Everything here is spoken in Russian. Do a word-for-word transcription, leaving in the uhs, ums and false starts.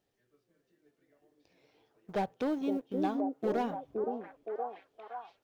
Готовим на ура!